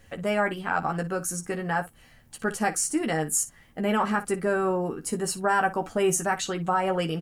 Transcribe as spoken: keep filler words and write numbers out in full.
they already have on the books is good enough to protect students, and they don't have to go to this radical place of actually violating